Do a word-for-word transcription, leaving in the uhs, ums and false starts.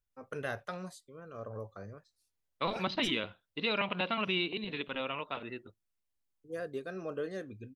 Eh, pendatang mas, gimana orang lokalnya mas? Oh, masa iya? Jadi orang pendatang lebih ini daripada orang lokal di situ. Ya dia kan modalnya lebih gede